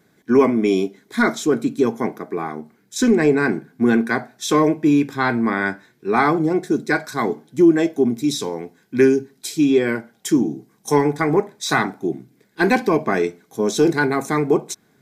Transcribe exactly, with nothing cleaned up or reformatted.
รวมมีภาคส่วนที่เกี่ยวข้องกับลาวซึ่งในนั้นเหมือนกับสองปีผ่านมาลาวยังถูกจัดเข้าอยู่ในกลุ่มที่สองหรือ Tier สองของทั้งหมดสามกลุ่มอันดับต่อไปขอเชิญท่านรับฟังบท